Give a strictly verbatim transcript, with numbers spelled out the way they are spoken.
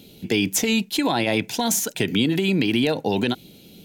B T Q I A plus community media organisation.